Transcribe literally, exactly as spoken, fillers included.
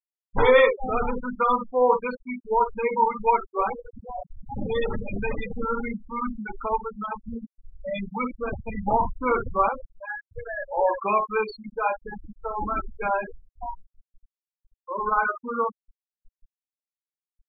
Hey, now this is round four. This week was neighborhood watch, right? Hey, and then you're serving food in the COVID nineteen and with that thing monsters, right? Oh, God bless you guys. Thank you so much, guys. All right, I'll put up.